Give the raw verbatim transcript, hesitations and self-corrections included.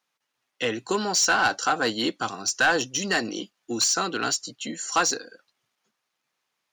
Elle commença à travailler par un stage d'une année au sein de l'Institut Fraser.